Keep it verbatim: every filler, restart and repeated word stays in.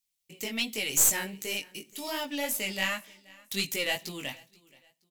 tema interesante. Tú hablas de la tuiteratura.